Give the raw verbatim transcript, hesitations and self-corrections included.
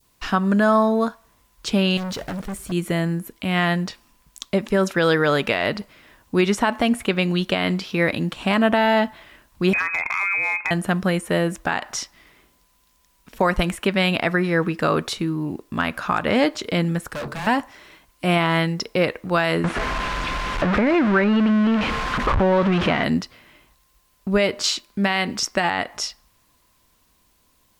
autumnal change of the seasons, and it feels really, really good. We just had Thanksgiving weekend here in Canada. We had in some places, but for Thanksgiving, every year we go to my cottage in Muskoka, and it was a very rainy, cold weekend, which meant that